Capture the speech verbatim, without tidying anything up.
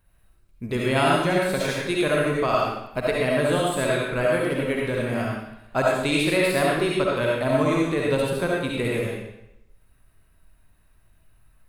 ਦਿਵਿਆਂਗਜਨ ਸਸ਼ਕਤੀਕਰਨ ਵਿਭਾਗ ਅਤੇ Amazon seller private limited ਦਰਮਿਆਨ ਅੱਜ ਤੀਸਰੇ ਸਹਿਮਤੀ ਪੱਤਰ ਐਮ ਓ ਯੂ ਤੇ ਦਸਤਖਤ ਕੀਤੇ ਗਏ।